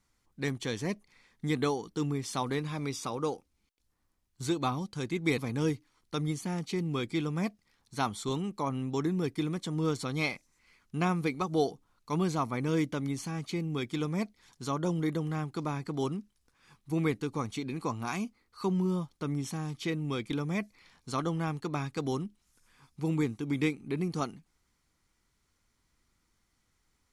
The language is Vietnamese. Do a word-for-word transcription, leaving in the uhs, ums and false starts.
Đêm trời rét, nhiệt độ từ mười sáu đến hai mươi sáu độ. Dự báo thời tiết biển vài nơi, tầm nhìn xa trên mười ki lô mét, giảm xuống còn bốn đến mười ki lô mét trong mưa, gió nhẹ. Nam Vịnh Bắc Bộ có mưa rào vài nơi, tầm nhìn xa trên mười ki lô mét, gió đông đến đông nam cấp ba, cấp bốn. Vùng biển từ Quảng Trị đến Quảng Ngãi không mưa, tầm nhìn xa trên mười ki lô mét, gió đông nam cấp ba, cấp bốn. Vùng biển từ Bình Định đến Ninh Thuận